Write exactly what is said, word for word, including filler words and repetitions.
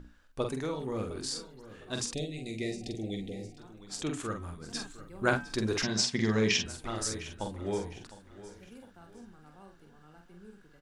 But the girl rose, and turning again to the window, stood for a moment, wrapped in the transfiguration passing on the world.